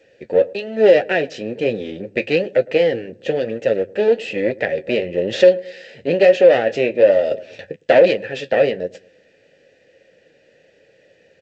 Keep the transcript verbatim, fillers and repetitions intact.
美国音乐爱情电影《Begin Again》，中文名叫做《歌曲改变人生》。应该说啊，这个导演他是导演的。